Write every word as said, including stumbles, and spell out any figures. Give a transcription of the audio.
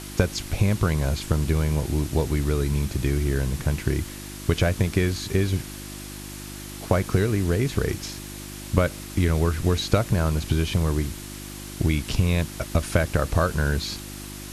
that's hampering us from doing what we, what we really need to do here in the country, which I think is is quite clearly raise rates. But you know, we're we're stuck now in this position where we we can't affect our partners